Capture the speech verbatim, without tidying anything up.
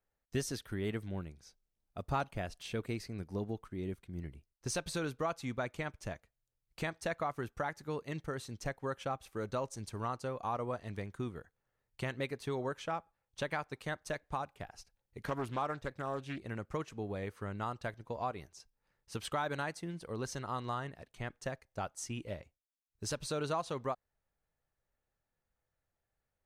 This is Creative Mornings, a podcast showcasing the global creative community. This episode is brought to you by Camp Tech. Camp Tech offers practical, in-person tech workshops for adults in Toronto, Ottawa, and Vancouver. Can't make it to a workshop? Check out the Camp Tech podcast. It covers modern technology in an approachable way for a non-technical audience. Subscribe in iTunes or listen online at camp tech dot c a. This episode is also brought...